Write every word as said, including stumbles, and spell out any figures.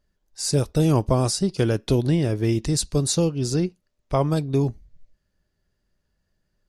Certains ont pensé que la tournée avait été sponsorisée par McDo.